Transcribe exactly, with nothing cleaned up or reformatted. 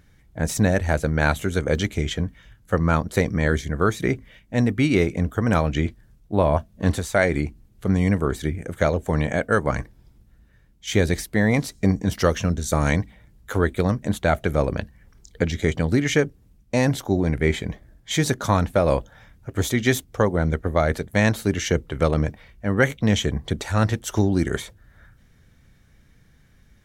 and Sneyd has a Master's of Education from Mount Saint Mary's University and a B A in Criminology, Law, and Society from the University of California at Irvine. She has experience in instructional design, curriculum and staff development, educational leadership, and school innovation. She is a Kahn Fellow, a prestigious program that provides advanced leadership development and recognition to talented school leaders.